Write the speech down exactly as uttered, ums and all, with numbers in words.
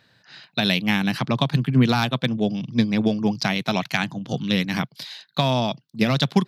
หลายๆงานนะครับแล้วก็ Penguin Villa ก็เป็นวงหนึ่งในวงดวงใจตลอดกาลของผมเลยนะครับก็เดี๋ยวเราจะพูด